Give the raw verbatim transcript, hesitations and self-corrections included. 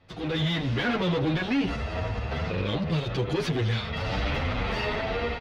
ఈ మేనమామ గుండెల్ని రంపాలతో కోసి వెళ్ళా.